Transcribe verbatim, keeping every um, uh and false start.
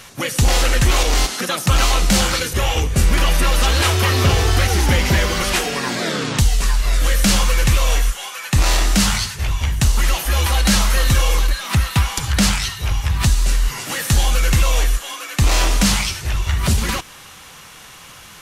We're swarming the globe, cause I'm trying to unfold with this gold. We got flows like lock and load, basically stay clear when we're scoring a road. We're swarming the globe. We got flows like lock and load. We're swarming the globe.